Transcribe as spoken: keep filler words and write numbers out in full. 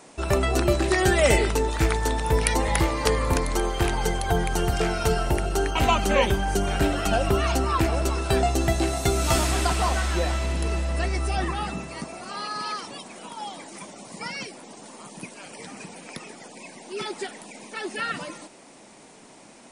Go, Jack! Go, Jack!